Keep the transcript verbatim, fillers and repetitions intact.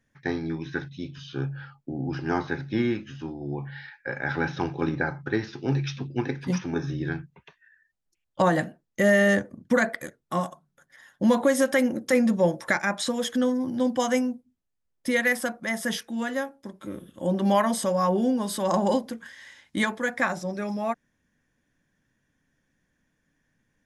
tem os artigos, os melhores artigos, o, a relação qualidade-preço. Onde é que tu, onde é que tu costumas ir? Olha, uh, por ac... oh, uma coisa tem, tem de bom, porque há, há pessoas que não, não podem ter essa, essa escolha, porque onde moram só há um ou só há outro, e eu, por acaso, onde eu moro,